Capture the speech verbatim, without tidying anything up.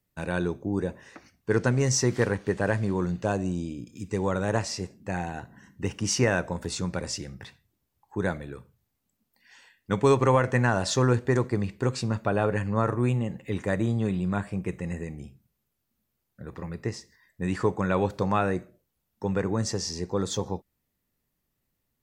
hará locura, pero también sé que respetarás mi voluntad y, y te guardarás esta desquiciada confesión para siempre. Júramelo. No puedo probarte nada, solo espero que mis próximas palabras no arruinen el cariño y la imagen que tenés de mí. ¿Me lo prometés?, me dijo con la voz tomada y con vergüenza se secó los ojos